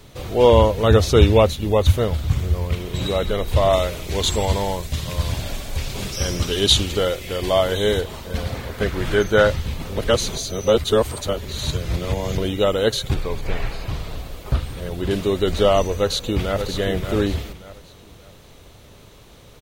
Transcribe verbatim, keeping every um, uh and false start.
Well, like I say, you watch you watch film, you know, and you identify what's going on um, and the issues that, that lie ahead. And I think we did that. Like I said, better for Texas, and you know, and you got to execute those things. And we didn't do a good job of executing after game three.